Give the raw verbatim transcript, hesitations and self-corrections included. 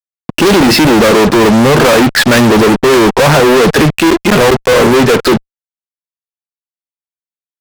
Kelly Sildaru toob Norra X-mängudel koju kahe uue triki ja laupäeval võidetud